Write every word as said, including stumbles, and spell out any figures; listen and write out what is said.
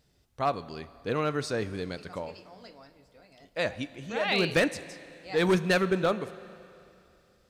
Probably. They don't ever say who they meant he to call. He must be the only one who's doing it. Yeah, he, he right. had to invent it. Yeah. It was never been done before.